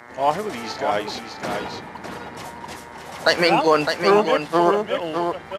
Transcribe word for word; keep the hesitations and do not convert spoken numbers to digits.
Oh, who are these guys? These guys. Tại mình buồn, tại mình buồn.